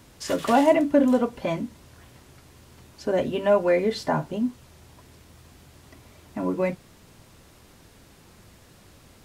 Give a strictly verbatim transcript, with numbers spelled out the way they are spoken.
So go ahead and put a little pin so that you know where you're stopping. And we're going